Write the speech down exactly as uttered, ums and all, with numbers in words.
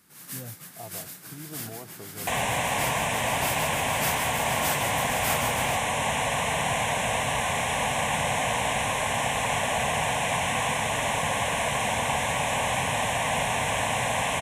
Yeah. Aber even more so